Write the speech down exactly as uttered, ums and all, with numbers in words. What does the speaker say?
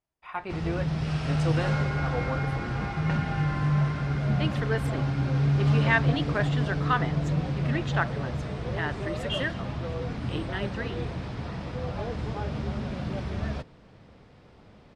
Happy to do it. Until then, have a wonderful evening. Thanks for listening. If you have any questions or comments, you can reach Doctor Munson at three six zero, eight nine three,